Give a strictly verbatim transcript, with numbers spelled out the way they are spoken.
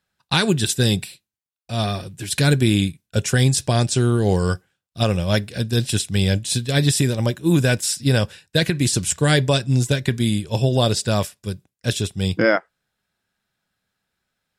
I would just think uh, there's got to be a train sponsor, or I don't know. I, I that's just me. I just, I just see that. I'm like, ooh, that's, you know, that could be subscribe buttons. That could be a whole lot of stuff, but that's just me. Yeah.